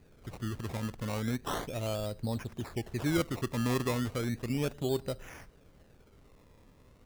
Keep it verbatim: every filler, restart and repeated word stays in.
Das haben wir genau nicht. Äh, die Mannschaft ist fokussiert, es wird am Morgen ungefähr informiert worden.